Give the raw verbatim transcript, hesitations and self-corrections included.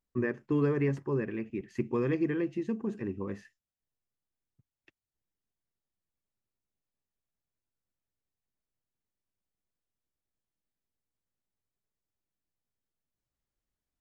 responder, tú deberías poder elegir. Si puedo elegir el hechizo, pues elijo ese.